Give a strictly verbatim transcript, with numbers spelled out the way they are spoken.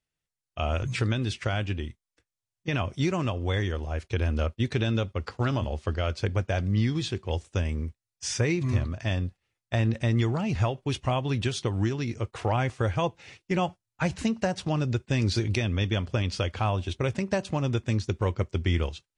uh, tremendous tragedy. You know, you don't know where your life could end up. You could end up a criminal, for God's sake, but that musical thing saved mm. him. And, and, and you're right. Help was probably just a really a cry for help. You know, I think that's one of the things, again, maybe I'm playing psychologist, but I think that's one of the things that broke up the Beatles.